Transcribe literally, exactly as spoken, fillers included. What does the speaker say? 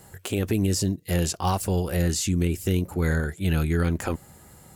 Camping isn't as awful as you may think, where, you know, you're uncomfortable